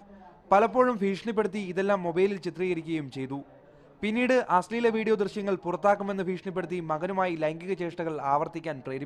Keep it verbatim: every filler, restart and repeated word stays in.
പലപ്പോഴും ഭീഷണിപ്പെടുത്തി ഇതെല്ലാം മൊബൈലിൽ ചിത്രീകരിക്കുകയും ചെയ്തു. പിന്നീട് അശ്ലീല വീഡിയോ ദൃശ്യങ്ങൾ പുറത്താക്കുമെന്ന് ഭീഷണിപ്പെടുത്തി മകനുമായി ലൈംഗിക ചേഷ്ടകൾ ആവർത്തിക്കാൻ പ്രേരിപ്പിച്ചു.